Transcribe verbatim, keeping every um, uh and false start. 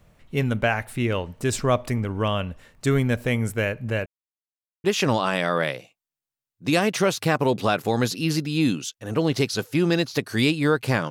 in the backfield, disrupting the run, doing the things that that traditional I R A. The iTrust Capital platform is easy to use, and it only takes a few minutes to create your account.